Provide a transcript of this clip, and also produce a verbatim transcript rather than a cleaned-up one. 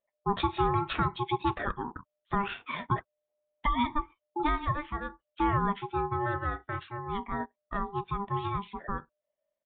我之前用 ChatGPT 看过 ，sorry， 就是有的时候，就是我之前在慢慢发生那个呃以前不认识的